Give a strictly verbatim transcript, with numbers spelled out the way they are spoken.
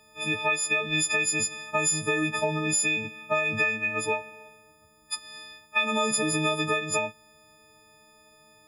The effects of these cases, as is very commonly seen, are in danger as well. And the motor is another great example.